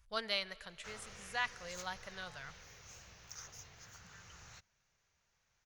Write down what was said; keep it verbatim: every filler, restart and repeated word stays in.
One day in the country is exactly like another.